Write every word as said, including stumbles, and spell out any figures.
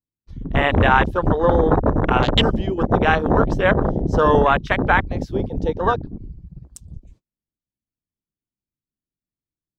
And uh, I filmed a little uh, interview with the guy who works there. So uh, check back next week and take a look.